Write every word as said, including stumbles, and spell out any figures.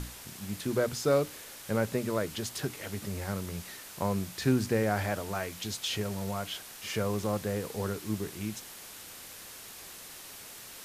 YouTube episode, and I think it like just took everything out of me. On Tuesday, I had to like just chill and watch shows all day, order Uber Eats.